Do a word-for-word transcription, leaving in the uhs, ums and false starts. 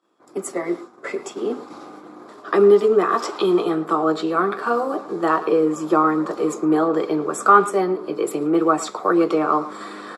It's very pretty. I'm knitting that in Anthology Yarn Co. That is yarn that is milled in Wisconsin. It is a Midwest Corriedale